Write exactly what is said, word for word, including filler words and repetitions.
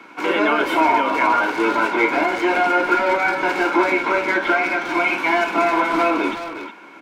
Didn't notice the video camera. Way quicker, trying to swing and